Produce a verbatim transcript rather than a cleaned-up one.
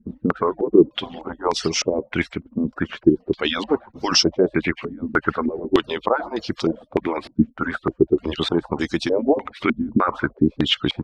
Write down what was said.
два года Тулун регион совершает триста пятнадцать - четыреста поездок. Большая часть этих поездок — это новогодние праздники, то есть сто двадцать тысяч туристов — это непосредственно в Екатеринбург, сто девятнадцать тысяч